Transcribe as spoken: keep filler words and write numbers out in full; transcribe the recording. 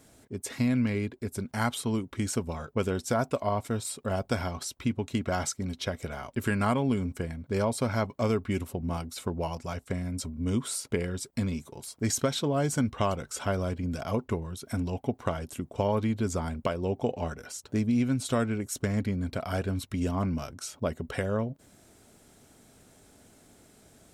It's handmade. It's an absolute piece of art. Whether it's at the office or at the house, people keep asking to check it out. If you're not a loon fan, they also have other beautiful mugs for wildlife fans of moose, bears, and eagles. They specialize in products highlighting the outdoors and local pride through quality design by local artists. They've even started expanding into items beyond mugs, like apparel,